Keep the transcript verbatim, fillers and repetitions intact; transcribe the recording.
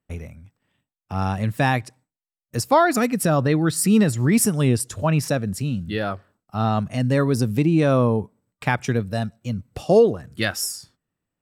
Uh, in fact, as far as I could tell, they were seen as recently as twenty seventeen. Yeah. Um, and there was a video captured of them in Poland. Yes.